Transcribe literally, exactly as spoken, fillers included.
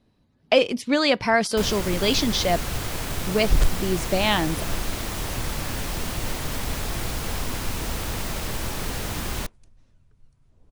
it's really a parasocial relationship with these bands.